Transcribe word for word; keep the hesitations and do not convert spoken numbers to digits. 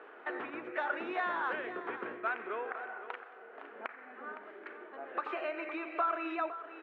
Beef Korea. Hey, beef is fun, bro. Pag si Eli give Korea.